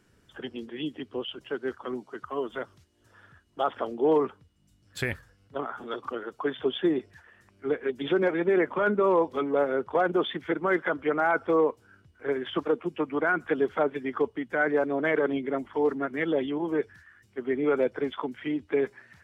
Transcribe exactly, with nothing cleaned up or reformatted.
striminziti, può succedere qualunque cosa, basta un gol. Sì. No, questo sì. Bisogna vedere quando, quando si fermò il campionato, eh, soprattutto durante le fasi di Coppa Italia, non erano in gran forma né la Juve, che veniva da tre sconfitte,